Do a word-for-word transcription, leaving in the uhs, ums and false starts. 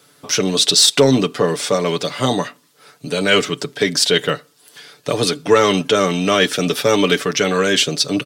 option was to stun the poor fellow with a hammer, and then out with the pig sticker. That was a ground down knife in the family for generations, and